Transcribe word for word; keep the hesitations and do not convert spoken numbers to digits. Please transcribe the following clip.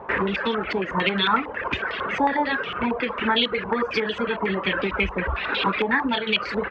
నిల్చుకొని వచ్చాయి సరేనా? సరేనా అయితే మళ్ళీ బిగ్ బాస్ జెల్సీగా ఫీల్ అవుతారు పెట్టేస్తే ఓకేనా? మళ్ళీ నెక్స్ట్